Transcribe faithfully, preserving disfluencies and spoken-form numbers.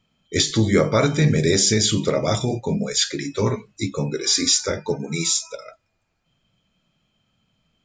Estudio aparte merece su trabajo como escritor y congresista comunista.